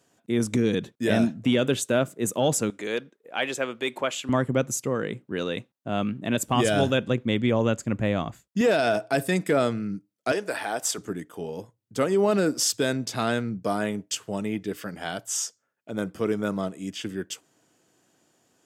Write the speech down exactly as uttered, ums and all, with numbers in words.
It was good. Yeah. And the other stuff is also good. I just have a big question mark about the story, really. Um, and it's possible yeah. that like maybe all that's going to pay off. Yeah, I think um, I think the hats are pretty cool. Don't you want to spend time buying twenty different hats and then putting them on each of your tw-